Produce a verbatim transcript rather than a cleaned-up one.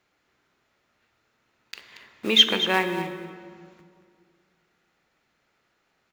мишка гамми